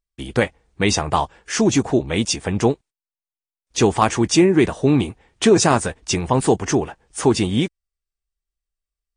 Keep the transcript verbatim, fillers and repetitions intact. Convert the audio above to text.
比对，没想到数据库没几分钟就发出尖锐的轰鸣，这下子警方坐不住了，凑近一